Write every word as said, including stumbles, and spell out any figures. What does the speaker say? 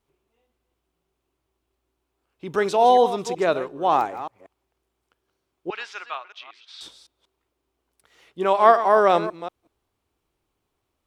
He brings all of them together. Why? What is it about Jesus? You know, our, our um,